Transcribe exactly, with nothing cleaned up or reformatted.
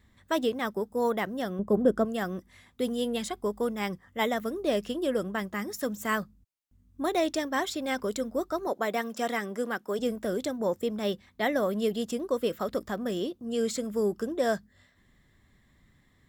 Vai diễn nào của cô đảm nhận cũng được công nhận. Tuy nhiên, nhan sắc của cô nàng lại là vấn đề khiến dư luận bàn tán xôn xao. Mới đây, trang báo Sina của Trung Quốc có một bài đăng cho rằng gương mặt của Dương Tử trong bộ phim này đã lộ nhiều di chứng của việc phẫu thuật thẩm mỹ như sưng vù cứng đơ.